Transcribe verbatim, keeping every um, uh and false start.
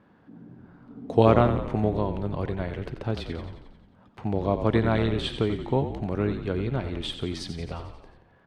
고아란 부모가 없는 어린아이를 뜻하지요. 부모가 버린 아이일 수도 있고 부모를 여인 아이일 수도 있습니다.